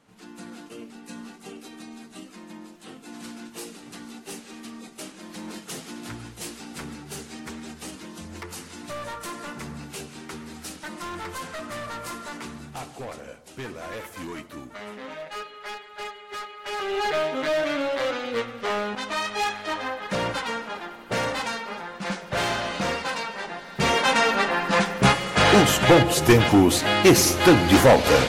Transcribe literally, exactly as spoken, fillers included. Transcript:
Agora, pela F oito. Os bons tempos estão de volta.